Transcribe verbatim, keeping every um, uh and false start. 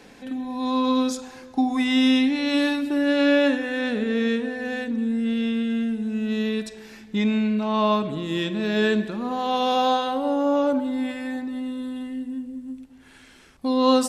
qui venit in nomine Domini.